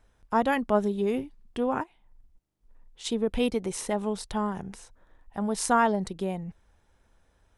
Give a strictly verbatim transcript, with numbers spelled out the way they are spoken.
I don't bother you, do I?" She repeated this several times, and was silent again.